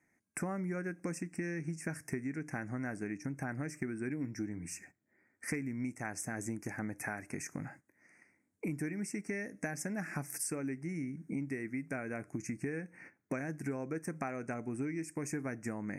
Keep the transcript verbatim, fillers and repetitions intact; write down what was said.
تو هم یادت باشه که هیچ وقت تدی رو تنها نذاری، چون تنهاش که بذاری اونجوری میشه. خیلی میترسه از این که همه ترکش کنن. اینطوری میشه که در سن هفت سالگی این دیوید برادر کوچیکه باید رابط برادر بزرگش باشه و جامعه.